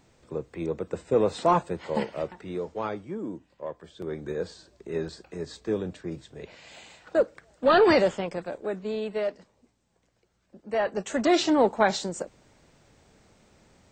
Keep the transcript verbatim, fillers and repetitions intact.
appeal, but the philosophical appeal, why you are pursuing this, is, is still intrigues me. Look, one way to think of it would be that, that the traditional questions that